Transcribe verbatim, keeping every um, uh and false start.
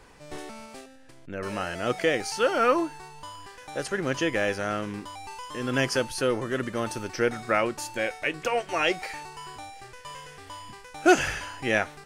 Never mind. Okay, so that's pretty much it, guys. Um, in the next episode, we're gonna be going to the dreaded routes that I don't like. Yeah.